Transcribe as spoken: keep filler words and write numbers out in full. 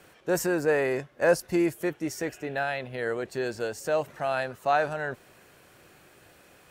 This is a S P fifty sixty-nine here, which is a self-prime five hundred